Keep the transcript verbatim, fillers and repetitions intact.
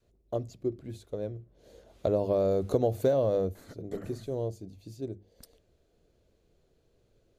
un petit peu plus quand même. Alors, euh, comment faire? euh, C'est une bonne question, hein, c'est difficile.